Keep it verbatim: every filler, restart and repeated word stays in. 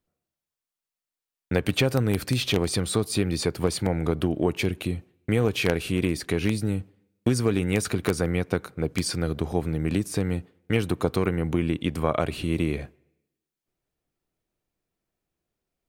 Напечатанные в тысяча восемьсот семьдесят восьмом году очерки «Мелочи архиерейской жизни» вызвали несколько заметок, написанных духовными лицами, между которыми были и два архиерея.